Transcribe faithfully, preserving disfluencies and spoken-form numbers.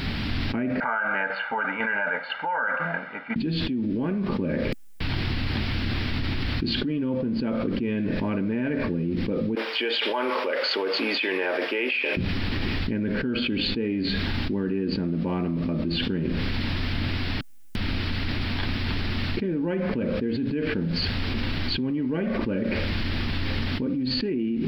icon that's for the Internet Explorer again. If you just do one click, the screen opens up again automatically, but with just one click, so it's easier navigation, and the cursor stays where it is on the bottom of the screen. Okay, the right click, there's a difference. So when you right click, what you see